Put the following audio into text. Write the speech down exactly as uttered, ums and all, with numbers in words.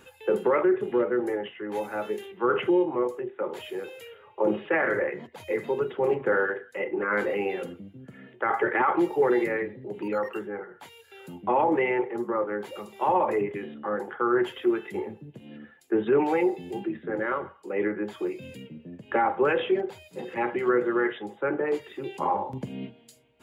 The Brother to Brother Ministry will have its virtual monthly fellowship on Saturday, April the twenty-third at nine a.m. Doctor Alton Cornegay will be our presenter. All men and brothers of all ages are encouraged to attend. The Zoom link will be sent out later this week. God bless you, and happy Resurrection Sunday to all.